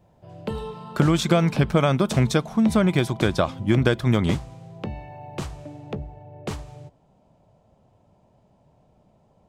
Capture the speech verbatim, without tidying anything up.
근로시간 개편안도 정책 혼선이 계속되자 윤 대통령이